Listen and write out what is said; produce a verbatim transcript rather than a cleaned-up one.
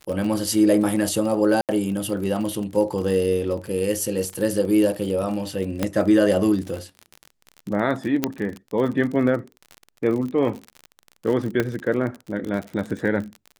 ponemos así la imaginación a volar y nos olvidamos un poco de lo que es el estrés de vida que llevamos en esta vida de adultos. Ah, sí, porque todo el tiempo andar de adulto, luego se empieza a secar la, la, la, la cesera.